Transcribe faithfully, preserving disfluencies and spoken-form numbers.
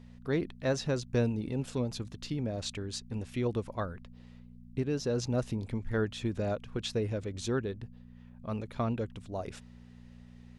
Great as has been the influence of the tea masters in the field of art, it is as nothing compared to that which they have exerted on the conduct of life.